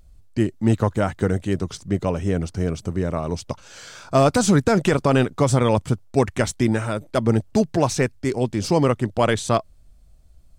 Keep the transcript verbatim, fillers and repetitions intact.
Mika Kähkönen, kiitokset Mikalle hienosta, hienosta vierailusta. Ää, tässä oli tämänkertainen Kasarilapset podcastin tämmöinen tuplasetti. Oltiin Suomi Rockin parissa.